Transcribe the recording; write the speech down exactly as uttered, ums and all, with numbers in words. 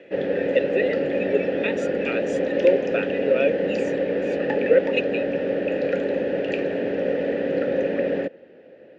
And then he would ask us to go back to our easels we were picking.